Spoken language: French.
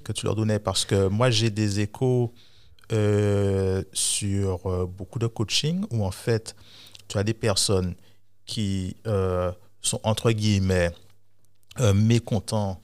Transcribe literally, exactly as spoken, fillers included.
que tu leur donnais, parce que moi, j'ai des échos euh, sur euh, beaucoup de coaching où, en fait, tu as des personnes qui euh, sont, entre guillemets, euh, mécontents